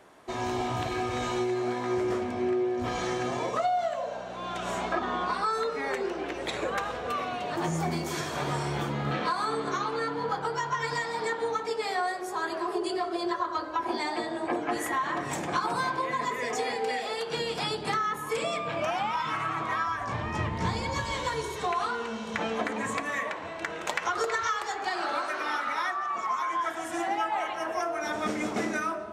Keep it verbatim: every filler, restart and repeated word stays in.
Nakapagpakilala nung umpisa. Ako nga po pala si Jimmy, a k a. Gasit! Ayun lang yung noise ko? Pagod na sila eh. Pagod na kaagad kayo? Pagod na kaagad? Bakit pa susunod ng perform? Wala pa beauty, no?